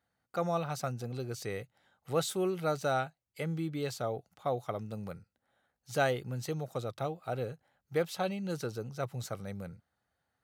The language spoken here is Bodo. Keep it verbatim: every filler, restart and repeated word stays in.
कमल हासानजों लोगोसे वसूल राजा एमबीबीएसआव फाव खालामदोंमोन, जाय मोनसे मख'जाथाव आरो बेब्सानि नोजोरजों जाफुंसारनायमोन।